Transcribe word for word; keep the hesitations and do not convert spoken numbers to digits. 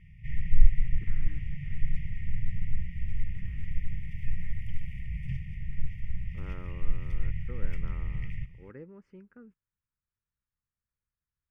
あー、そうやな。俺も新幹